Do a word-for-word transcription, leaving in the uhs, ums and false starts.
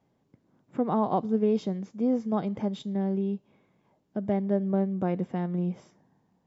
from our observations this is not intentionally abandonment by the families